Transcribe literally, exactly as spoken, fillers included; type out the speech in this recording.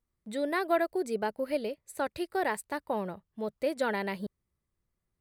ଜୁନାଗଡ଼କୁ ଯିବାକୁ ହେଲେ ସଠିକ ରାସ୍ତା କ'ଣ, ମୋତେ ଜଣା ନାହିଁ ।